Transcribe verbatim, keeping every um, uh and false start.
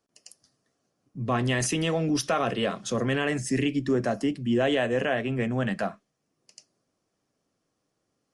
Baina ezinegon gustagarria, sormenaren zirrikituetatik bidaia ederra egin genuen eta.